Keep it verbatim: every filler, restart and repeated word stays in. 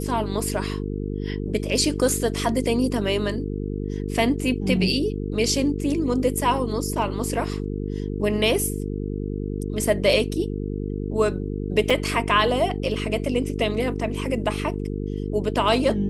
على المسرح بتعيشي قصة حد تاني تماما، فانتي بتبقي مش انتي لمدة ساعة ونص على المسرح والناس مصدقاكي وبتضحك على الحاجات اللي انتي بتعمليها، بتعملي حاجة تضحك وبتعيط